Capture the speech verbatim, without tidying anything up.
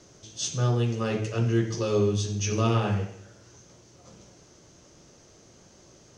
smelling like underclothes in July.